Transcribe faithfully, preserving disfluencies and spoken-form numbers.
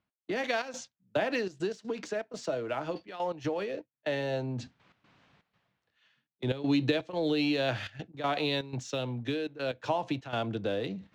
yeah, guys, that is this week's episode. I hope y'all enjoy it. And, you know, we definitely uh, got in some good uh, coffee time today.